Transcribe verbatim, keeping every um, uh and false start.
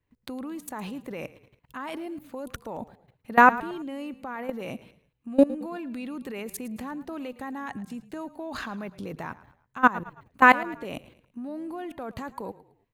ᱛᱩᱨᱩᱭ ᱥᱟᱹᱦᱤᱛ ᱨᱮ ᱟᱡᱨᱮᱱ ᱯᱷᱟᱹᱫᱽ ᱠᱚ ᱨᱟᱯᱤ ᱱᱟᱹᱭ ᱯᱟᱲᱮ ᱨᱮ ᱢᱚᱝᱜᱳᱞ ᱵᱤᱨᱩᱫᱽ ᱨᱮ ᱥᱤᱫᱽᱫᱷᱟᱱᱛᱚ ᱞᱮᱠᱟᱱᱟᱜ ᱡᱤᱛᱟᱹᱣ ᱠᱚ ᱦᱟᱢᱮᱴ ᱞᱮᱫᱟ ᱟᱨ ᱛᱟᱭᱚᱢ ᱛᱮ ᱢᱚᱝᱜᱳᱞ ᱴᱚᱴᱷᱟᱠᱩ